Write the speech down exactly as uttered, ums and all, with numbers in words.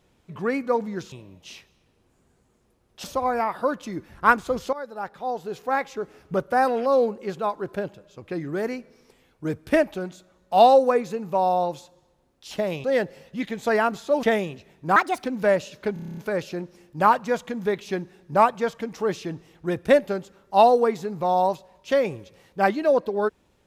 Grieved over your change. Sorry I hurt you. I'm so sorry that I caused this fracture, but that alone is not repentance. Okay, you ready? Repentance always involves change. Then you can say, I'm so changed. Not just confession, not just conviction, not just contrition. Repentance always involves change. Now, you know what the word